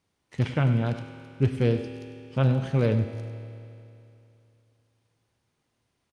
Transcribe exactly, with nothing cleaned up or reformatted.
Cylchganiad, Ruffydd, Llanuwchllyn.